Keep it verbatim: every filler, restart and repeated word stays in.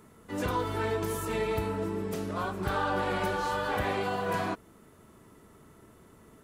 Dolphins sing of knowledge.